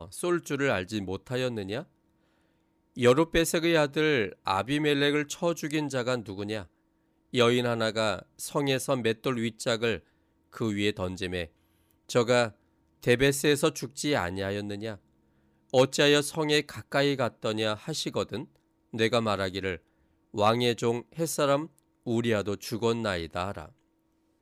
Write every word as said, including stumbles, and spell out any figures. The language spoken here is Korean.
쏠 줄을 알지 못하였느냐? 여룻배색의 아들 아비멜렉을 쳐 죽인 자가 누구냐? 여인 하나가 성에서 맷돌 윗짝을 그 위에 던지매 저가 데베스에서 죽지 아니하였느냐? 어찌하여 성에 가까이 갔더냐 하시거든 내가 말하기를 왕의 종 햇사람 우리아도 죽었나이다 하라.